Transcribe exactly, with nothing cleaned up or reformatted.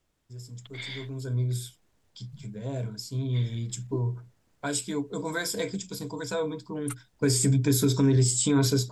Mas, assim, tipo, eu tive alguns amigos que tiveram, assim, e, tipo, acho que eu, eu converso, é que, tipo assim, eu conversava muito com, com esse tipo de pessoas quando eles tinham essas